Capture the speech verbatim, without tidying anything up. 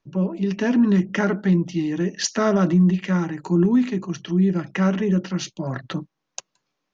Il termine "carpentiere" stava ad indicare colui che costruiva carri da trasporto.